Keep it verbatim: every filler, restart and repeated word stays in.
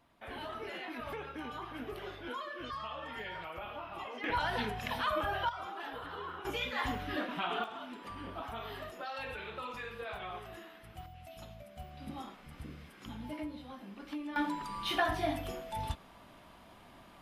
好远，好了，好远。啊，进来。好，大概整个动线是这样啊。多多，妈咪在跟你说话，怎么不听呢？去道歉。